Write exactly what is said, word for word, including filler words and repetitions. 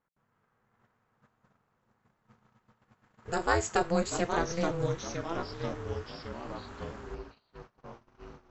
Давай с тобой все проблемы.